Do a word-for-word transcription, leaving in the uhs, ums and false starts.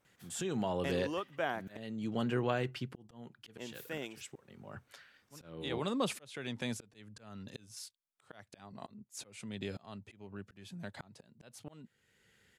consume all of and it. Look back, and you wonder why people don't give a shit about sport anymore. So yeah, one of the most frustrating things that they've done is crack down on social media on people reproducing their content. That's one.